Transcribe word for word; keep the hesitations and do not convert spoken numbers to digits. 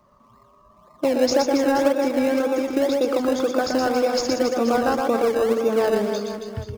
El mensaje recibió noticias de cómo su casa había sido tomada por revolucionarios.